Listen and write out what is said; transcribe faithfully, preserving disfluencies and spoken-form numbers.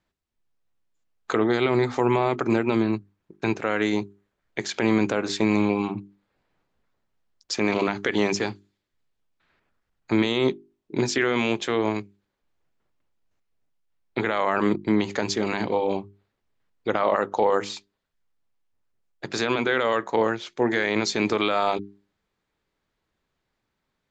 Creo que es la única forma de aprender también, de entrar y experimentar sin ningún, sin ninguna experiencia. A mí me sirve mucho grabar m- mis canciones o grabar covers, especialmente grabar covers porque ahí no siento la,